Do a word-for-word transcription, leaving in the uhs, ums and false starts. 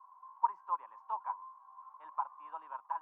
Por historia les tocan el Partido Libertad